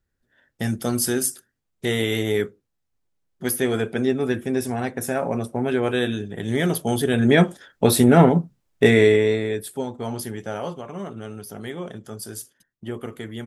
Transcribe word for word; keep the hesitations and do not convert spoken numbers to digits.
Entonces, eh, pues te digo, dependiendo del fin de semana que sea, o nos podemos llevar el, el mío, nos podemos ir en el mío, o si no, eh, supongo que vamos a invitar a Osvaldo, ¿no? A nuestro amigo. Entonces, yo creo que bien